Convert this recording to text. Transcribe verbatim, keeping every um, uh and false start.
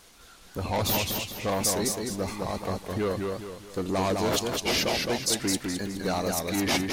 The Horsestrasse, in the heart of Pure, the largest shopping street in Jaraskirchen.